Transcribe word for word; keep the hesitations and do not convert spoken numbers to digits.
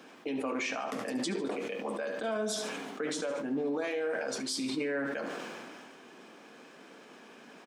in Photoshop and duplicate it. What that does, brings it up in a new layer, as we see here. Yep.